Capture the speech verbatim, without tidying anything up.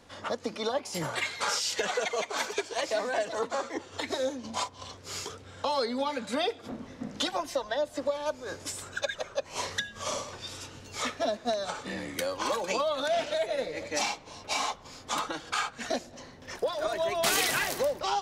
I think he likes you. Shut up. All right, all right. Oh, you want a drink? Give him some, man. See what happens. There you go. Whoa, hey. Whoa, hey, hey. Okay. Whoa, whoa, whoa, whoa, hey, hey. Whoa.